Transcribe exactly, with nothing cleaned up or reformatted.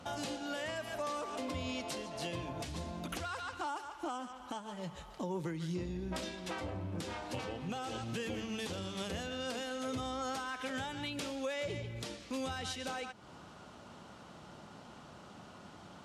left for me to do but cry over you. Nothing more like running away. Why should I